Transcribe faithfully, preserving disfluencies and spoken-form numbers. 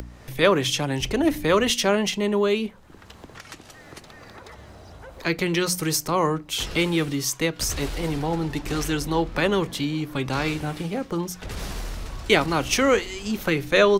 Fail this challenge. Can I fail this challenge in any way? I can just restart any of these steps at any moment because there's no penalty. If I die, nothing happens. Yeah, I'm not sure if I failed.